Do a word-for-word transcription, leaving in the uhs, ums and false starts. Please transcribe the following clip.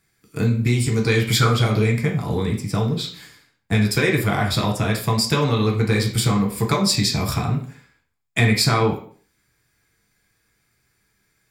een biertje met deze persoon zou drinken, al dan niet iets anders. En de tweede vraag is altijd van, stel nou dat ik met deze persoon op vakantie zou gaan en ik zou